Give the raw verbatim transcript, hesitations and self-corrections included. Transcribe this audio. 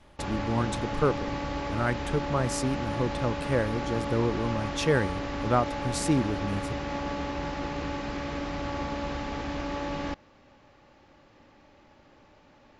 to be born to the purple, and I took my seat in the hotel carriage as though it were my chariot, about to proceed with me to